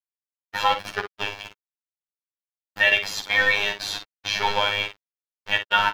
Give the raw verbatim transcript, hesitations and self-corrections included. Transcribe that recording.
comfortably and experience joy and not